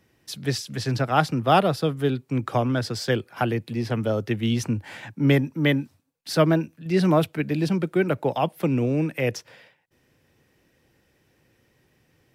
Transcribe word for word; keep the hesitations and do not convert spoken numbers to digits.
Hvis, hvis interessen var der, så vil den komme af sig selv, har lidt ligesom været devisen. Men, men så man ligesom også, det er ligesom begyndt at gå op for nogen, at